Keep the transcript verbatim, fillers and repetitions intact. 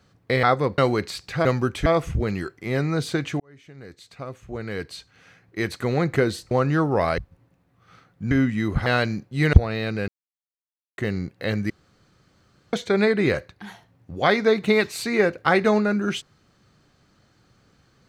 And have a, you know, it's tough. Number two, tough when you're in the situation. It's tough when it's it's going, because one, you're right. Knew you had, you know, plan and and and the just an idiot. Why they can't see it, I don't understand.